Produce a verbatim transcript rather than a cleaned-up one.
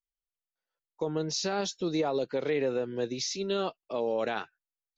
Començà a estudiar la carrera de medicina a Orà.